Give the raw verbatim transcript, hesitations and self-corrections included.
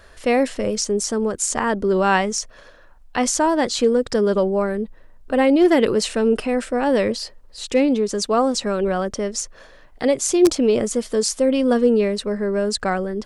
fair face and somewhat sad blue eyes. I saw that she looked a little worn, but I knew that it was from care for others, strangers as well as her own relatives, and it seemed to me as if those thirty loving years were her rose garland.